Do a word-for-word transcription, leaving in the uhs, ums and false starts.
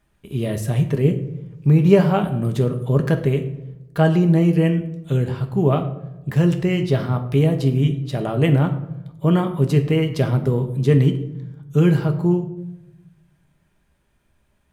ᱮᱭᱟᱭ ᱥᱟᱹᱦᱤᱛ ᱨᱮ ᱢᱤᱰᱤᱭᱟᱟᱜ ᱱᱚᱡᱚᱨ ᱚᱨ ᱠᱟᱛᱮ ᱠᱟᱹᱞᱤ ᱱᱟᱹᱭ ᱨᱮᱱ ᱟᱹᱲ ᱦᱟᱹᱠᱩᱣᱟᱜ ᱜᱷᱟᱹᱞᱛᱮ ᱡᱟᱦᱟᱸ ᱯᱮᱭᱟ ᱡᱤᱣᱤ ᱪᱟᱞᱟᱣ ᱞᱮᱱᱟ, ᱚᱱᱟ ᱚᱡᱮᱛᱮ ᱡᱟᱦᱟᱸ ᱫᱚ ᱡᱟᱹᱱᱤᱡ ᱟᱹᱲ ᱦᱟᱹᱠᱩ